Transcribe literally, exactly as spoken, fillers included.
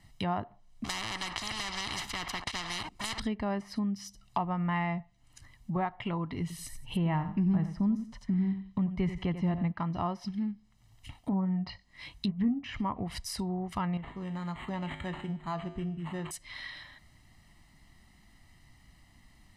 ja, mein Energielevel ist derzeit, glaube ich, niedriger als sonst, aber mein Workload ist höher mhm. als sonst. Mhm. Und das geht sich halt nicht ganz aus. Mhm. Und ich wünsche mir oft so, wenn ich so in einer frühen stressigen Phase bin, dieses